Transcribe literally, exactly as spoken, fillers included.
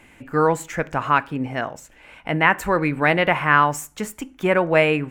girls' trip to Hocking Hills. And that's where we rented a house just to get away,